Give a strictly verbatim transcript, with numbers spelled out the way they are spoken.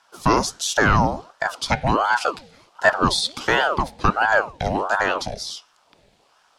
first style of techno-music that was kind of popular in the nineties.